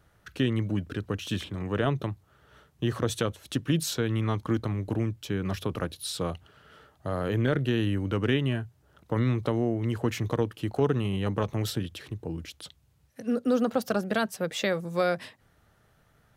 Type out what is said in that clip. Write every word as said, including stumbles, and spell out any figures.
Кей не будет предпочтительным вариантом. Их растят в теплице, не на открытом грунте, на что тратится энергия и удобрения. Помимо того, у них очень короткие корни, и обратно высадить их не получится. Нужно просто разбираться вообще в